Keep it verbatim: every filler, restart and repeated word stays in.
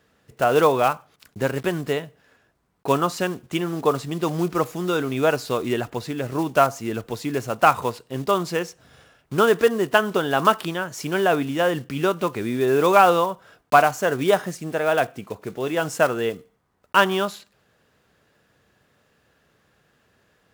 esta droga, de repente conocen, tienen un conocimiento muy profundo del universo y de las posibles rutas y de los posibles atajos. Entonces, no depende tanto en la máquina, sino en la habilidad del piloto que vive drogado para hacer viajes intergalácticos que podrían ser de años